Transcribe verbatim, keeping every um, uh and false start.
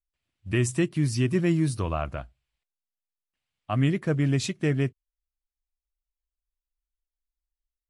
Destek yüz yedi ve yüz dolarda. Amerika Birleşik Devletleri